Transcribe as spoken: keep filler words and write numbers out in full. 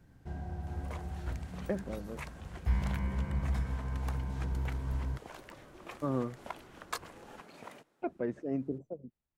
É verdade. Uhum. Epá, isso é interessante.